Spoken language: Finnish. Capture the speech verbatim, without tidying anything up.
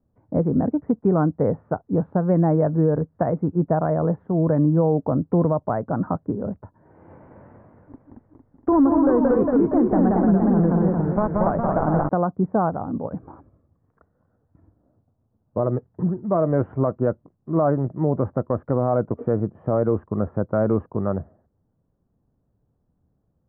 Esimerkiksi tilanteessa, jossa Venäjä vyöryttäisi itärajalle suuren joukon turvapaikanhakijoita. Tuomas Pöysti, miten tämä nyt ratkaistaan, että laki saadaan voimaan? Valmi- valmiuslakia lain muutosta koskeva hallituksen esitys on eduskunnassa, että eduskunnan